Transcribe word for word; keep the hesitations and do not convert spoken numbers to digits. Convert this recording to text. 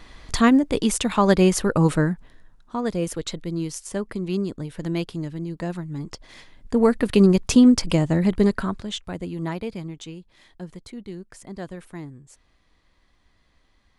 Time that the Easter holidays were over, holidays which had been used so conveniently for the making of a new government, the work of getting a team together had been accomplished by the united energy of the two dukes and other friends.